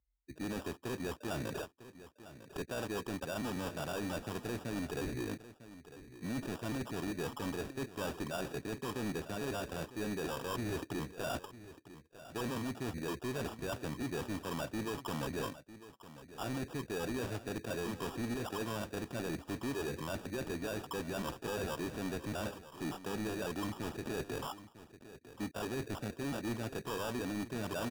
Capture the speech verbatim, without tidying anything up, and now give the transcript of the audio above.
Si tienes estrellas planas, de tarde o temprano nos dará una sorpresa increíble. Muchos han hecho vídeos con respecto al final secreto donde sale la atracción del horror y Springtrap. Veo muchos youtubers que hacen vídeos informativos como yo. Han hecho teorías acerca de un posible juego acerca del futuro de Smash, ya que ya este ya mostró el origen de Smash, su historia y algunos secretos. Y tal vez esa escena diga que probablemente habrá